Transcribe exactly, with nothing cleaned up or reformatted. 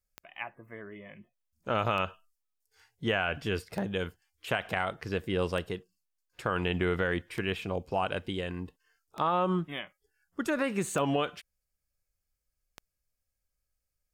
at the very end. Uh-huh. Yeah, just kind of check out because it feels like it turned into a very traditional plot at the end. Um, yeah. Which I think is somewhat...